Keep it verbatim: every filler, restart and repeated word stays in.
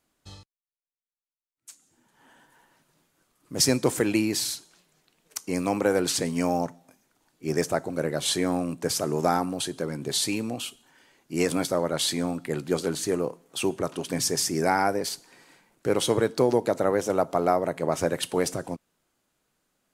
Me siento feliz y en nombre del Señor y de esta congregación te saludamos y te bendecimos. Y es nuestra oración que el Dios del cielo supla tus necesidades, pero sobre todo que a través de la palabra que va a ser expuesta con